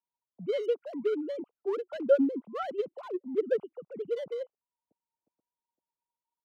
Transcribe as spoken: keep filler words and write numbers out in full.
ஒரு கண்டோன்மெண்ட் வாரியத்தால் நிர்வகிக்கப்படுகிறது.